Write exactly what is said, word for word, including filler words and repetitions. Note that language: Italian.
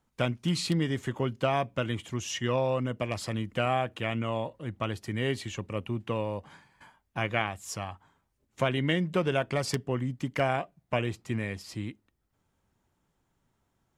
tantissime difficoltà per l'istruzione, per la sanità che hanno i palestinesi, soprattutto a Gaza. Fallimento della classe politica palestinese.